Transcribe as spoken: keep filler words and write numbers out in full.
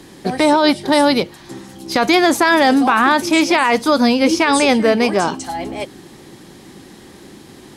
退后退后一点。小店的商人把它切下来做成一个项链的那个。